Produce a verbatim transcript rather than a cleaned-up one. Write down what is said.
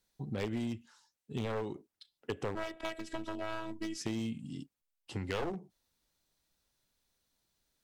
maybe, you know, if the right package comes along, B C can go.